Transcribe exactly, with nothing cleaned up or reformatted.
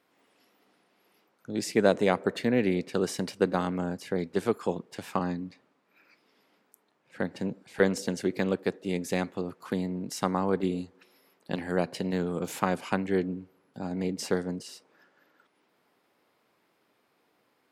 We see that the opportunity to listen to the Dhamma, it's very difficult to find. For, for instance, we can look at the example of Queen Samawati and her retinue of five hundred uh, maidservants.